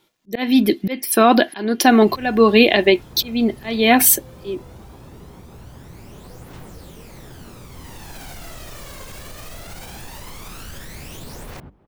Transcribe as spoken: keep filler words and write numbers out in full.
David Bedford a notamment collaboré avec Kevin Ayers et